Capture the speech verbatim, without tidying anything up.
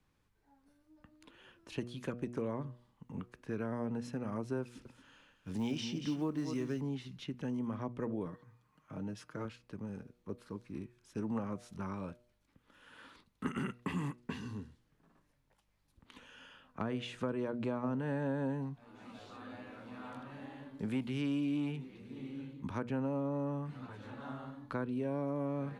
Třetí kapitola, která nese název Vnější důvody zjevení Čitani Mahaprabhua. A dneska čteme od sloky sedmnáct dále. Aishvarya Gyane Vidhi Bhajana Karya